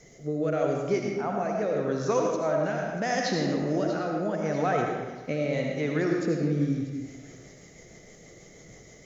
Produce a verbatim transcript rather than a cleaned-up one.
with what I was getting. I'm like, yo, the results are not matching what I want in life. And it really took me